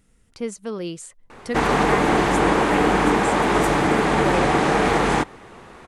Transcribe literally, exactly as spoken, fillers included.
his valise, took the package